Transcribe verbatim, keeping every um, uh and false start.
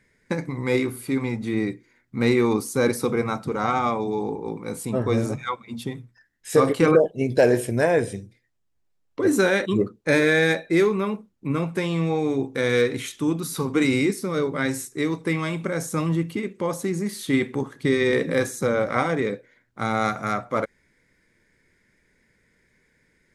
Meio filme de, meio série sobrenatural, ou, assim, coisas Aham. realmente. Você Só que ela, acredita em telecinese? É pois é, in- possível? é, eu não, não tenho é, estudo sobre isso, eu- mas eu tenho a impressão de que possa existir, porque essa área, a, a